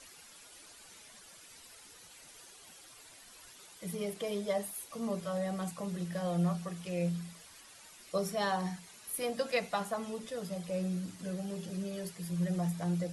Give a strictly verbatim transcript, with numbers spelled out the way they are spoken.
Sí, es que ahí ya es como todavía más complicado, ¿no? Porque, o sea, siento que pasa mucho, o sea, que hay luego muchos niños que sufren bastante